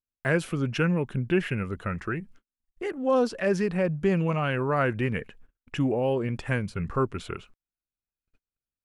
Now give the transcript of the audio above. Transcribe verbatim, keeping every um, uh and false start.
As for the general condition of the country, it was as it had been when I arrived in it, to all intents and purposes.